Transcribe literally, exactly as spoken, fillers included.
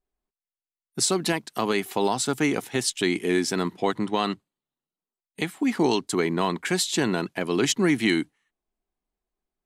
The subject of a philosophy of history is an important one. If we hold to a non-Christian and evolutionary view,